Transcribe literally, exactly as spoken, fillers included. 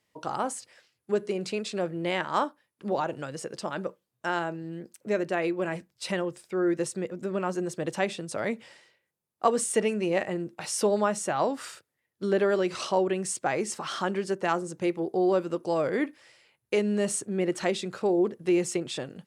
podcast with the intention of now, well, I didn't know this at the time, but um, the other day when I channeled through this, when I was in this meditation, sorry, I was sitting there and I saw myself literally holding space for hundreds of thousands of people all over the globe in this meditation called The Ascension.